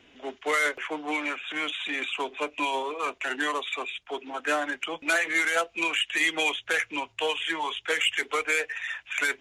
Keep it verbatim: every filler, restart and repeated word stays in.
го пое футболния съюз и съответно треньора с подмладяването, най-вероятно ще има успех, но този успех ще бъде след